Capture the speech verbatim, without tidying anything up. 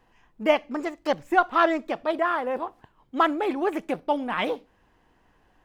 เด็กมันจะเก็บเสื้อผ้ายังเก็บไม่ได้เลยเพราะมันไม่รู้ว่าจะเก็บตรงไหน